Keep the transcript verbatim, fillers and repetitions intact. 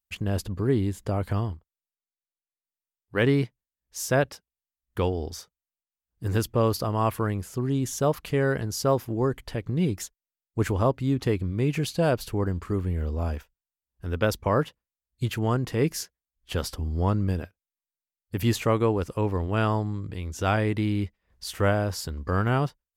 nest breathe dot com. Ready, set, goals. In this post, I'm offering three self-care and self-work techniques which will help you take major steps toward improving your life. And the best part, each one takes just one minute. If you struggle with overwhelm, anxiety, stress, and burnout,